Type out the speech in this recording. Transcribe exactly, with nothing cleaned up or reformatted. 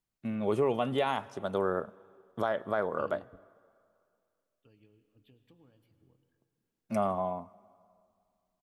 嗯，我就是玩家呀，基本都是外外国人呗。对对，有就是中国人挺多的。啊、